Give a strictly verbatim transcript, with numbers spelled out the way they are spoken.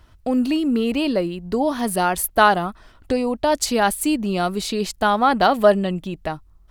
Only ਮੇਰੇ ਲਈ ਦੋ ਹਜ਼ਾਰ ਸਤਾਰਾਂ ਟੋਯੋਟਾ ਛਿਆਸੀ ਦੀਆਂ ਵਿਸ਼ੇਸ਼ਤਾਵਾਂ ਦਾ ਵਰਣਨ ਕੀਤਾ।